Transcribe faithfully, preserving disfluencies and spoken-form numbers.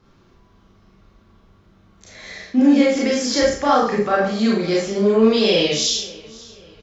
ну я тебя сейчас палкой побью если не умеешь